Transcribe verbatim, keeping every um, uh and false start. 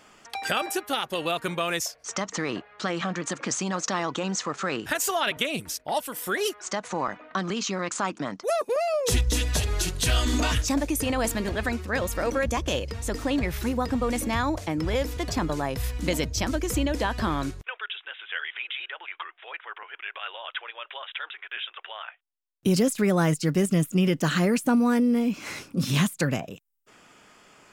Come to Papa welcome bonus. Step three, play hundreds of casino-style games for free. That's a lot of games, all for free? Step four, unleash your excitement. Woohoo! Chumba Casino has been delivering thrills for over a decade. So claim your free welcome bonus now and live the Chumba life. Visit Chumba Casino dot com. No purchase necessary. V G W Group. Void where prohibited by law. twenty-one plus. Terms and conditions apply. You just realized your business needed to hire someone yesterday.